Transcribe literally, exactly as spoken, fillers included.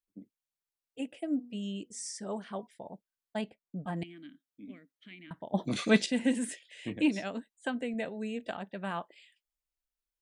it can be so helpful, like banana mm-hmm. or pineapple, which is, yes. you know, something that we've talked about.